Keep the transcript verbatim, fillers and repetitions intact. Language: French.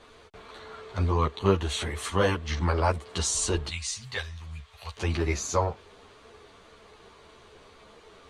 Un autre de ses frères du malade se décide à lui porter les sangs.